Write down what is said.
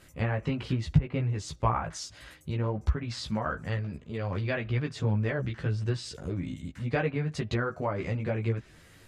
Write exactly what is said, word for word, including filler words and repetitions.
And I think he's picking his spots, you know, pretty smart. And, you know, you got to give it to him there, because this, uh, you got to give it to Derek White, and you got to give it